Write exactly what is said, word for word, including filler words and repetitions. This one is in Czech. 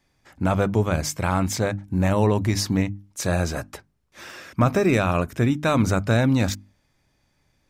na webové stránce neologismy tečka cé zet. Materiál, který tam za téměř